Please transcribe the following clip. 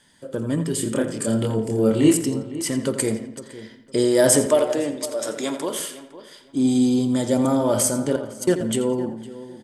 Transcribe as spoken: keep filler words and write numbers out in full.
Actualmente estoy practicando powerlifting. Siento que eh, hace parte de mis pasatiempos y me ha llamado bastante la atención. Yo